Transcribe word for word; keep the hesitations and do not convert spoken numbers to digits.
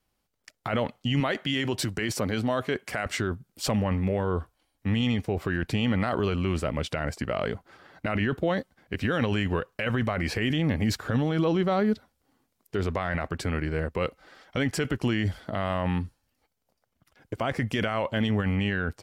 I don't, you might be able to, based on his market, capture someone more meaningful for your team and not really lose that much dynasty value. Now, to your point, if you're in a league where everybody's hating and he's criminally lowly valued, there's a buying opportunity there. But I think typically, um, if I could get out anywhere near